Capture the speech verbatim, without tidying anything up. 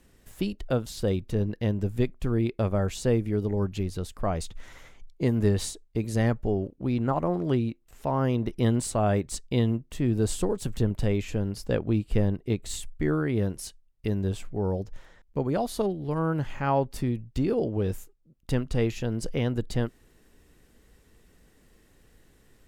defeat of Satan and the victory of our Savior, the Lord Jesus Christ. In this example, we not only find insights into the sorts of temptations that we can experience in this world, but we also learn how to deal with temptations and the temp